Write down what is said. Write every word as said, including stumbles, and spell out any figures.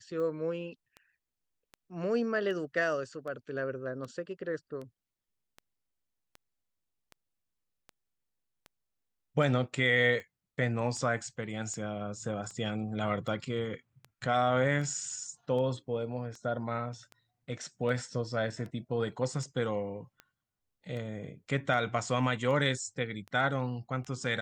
Ha sido muy, muy mal educado de su parte, la verdad. No sé qué crees tú. Bueno, qué penosa experiencia, Sebastián. La verdad que cada vez todos podemos estar más expuestos a ese tipo de cosas, pero eh, ¿qué tal? ¿Pasó a mayores? ¿Te gritaron? ¿Cuántos eran?